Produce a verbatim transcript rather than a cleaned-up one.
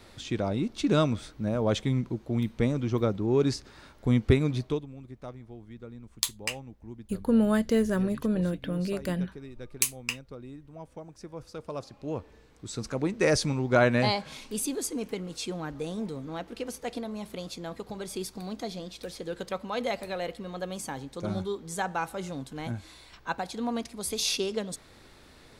tirar. E tiramos, né? Eu acho que com o empenho dos jogadores, com o empenho de todo mundo que estava envolvido ali no futebol, no clube também. E como wateza mwiko minuto ngigana. Daquele, daquele momento ali, de uma forma que você vai falar assim, pô, o Santos acabou em décimo no lugar, né? É, e se você me permitir um adendo, não é porque você está aqui na minha frente, não, que eu conversei isso com muita gente, torcedor, que eu troco uma ideia com a galera que me manda mensagem. Todo tá. mundo desabafa junto, né? É. A partir do momento que você chega no...